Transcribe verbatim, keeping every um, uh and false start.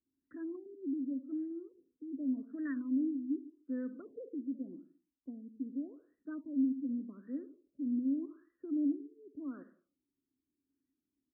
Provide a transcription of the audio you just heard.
Kamu bijaksanaa उदायनायखौ लानानै जोबोद गोसो गुदुं गासैबो जाथायनिफोरनि बागै सोंनो सोमोनांथाव